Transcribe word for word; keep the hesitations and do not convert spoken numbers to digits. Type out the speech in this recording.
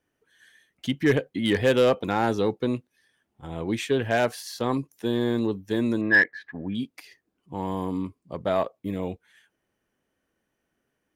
keep your your head up and eyes open. Uh, we should have something within the next week um, about, you know,